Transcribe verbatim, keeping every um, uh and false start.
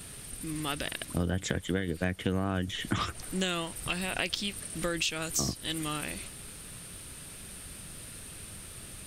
My bad. Oh, that sucks. You better get back to the lodge. No, I ha I keep bird shots oh. in my